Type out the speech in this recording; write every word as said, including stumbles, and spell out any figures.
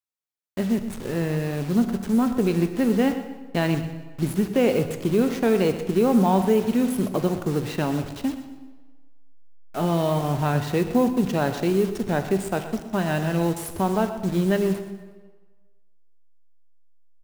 Evet, eee, buna katılmakla birlikte bir de yani bizi de etkiliyor. Şöyle etkiliyor. Mağazaya giriyorsun adam akıllı bir şey almak için. Aa, her şey korkunç, her şey yırtık, her şey saçma sapan yani. Hani o standart giyinen